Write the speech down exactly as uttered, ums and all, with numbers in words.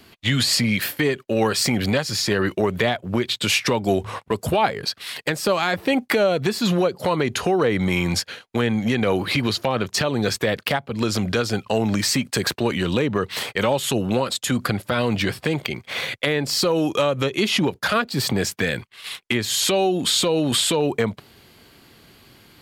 you see fit or seems necessary or that which the struggle requires. And so I think uh, this is what Kwame Ture means when, you know, he was fond of telling us that capitalism doesn't only seek to exploit your labor, it also wants to confound your thinking. And so uh, the issue of consciousness then is so, so, so important.